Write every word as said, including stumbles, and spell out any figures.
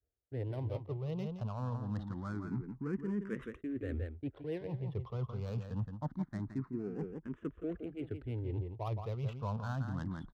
Their number, the learned and honourable Mister Logan wrote an address to them, declaring his appropriation of defensive war and supporting his opinion by very strong arguments.